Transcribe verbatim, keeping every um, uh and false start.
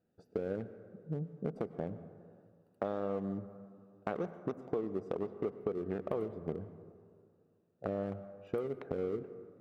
just there. That's okay. Um, all right, let's, let's close this up. Let's put a footer here. Oh, there's a footer. Uh, show the code.